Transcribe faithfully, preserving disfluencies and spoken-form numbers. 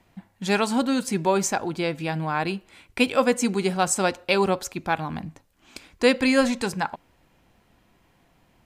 že rozhodujúci boj sa udeje v januári, keď o veci bude hlasovať Európsky parlament. To je príležitosť na